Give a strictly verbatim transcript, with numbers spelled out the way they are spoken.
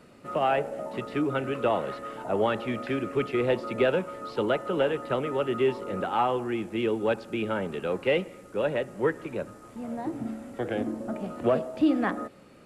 Five to two hundred dollars. I want you two to put your heads together, select a letter, tell me what it is, and I'll reveal what's behind it, okay? Go ahead, work together. Tina. Okay. Okay. What? Tina.